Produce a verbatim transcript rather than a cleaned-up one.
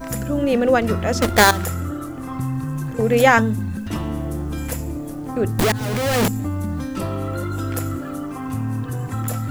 พรุ่งนี้มันวันหยุดราชการรู้หรือยังหยุดยาวด้วย